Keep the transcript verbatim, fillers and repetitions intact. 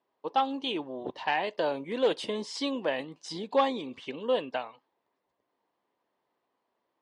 当地舞台等娱乐圈新闻及观影评论等。